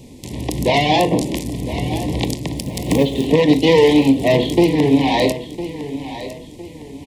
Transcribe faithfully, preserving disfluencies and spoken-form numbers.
Dad, Dad, Mister Freddie Deering, our speaker tonight.